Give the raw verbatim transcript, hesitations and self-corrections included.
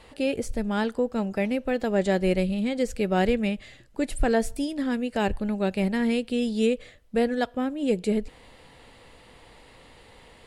के इस्तेमाल को कम करने पर तवज्जो दे रहे हैं, जिसके बारे में कुछ फ़लस्तीन हामी कारकुनों का कहना है कि ये बैनुल अक़वामी यकजहती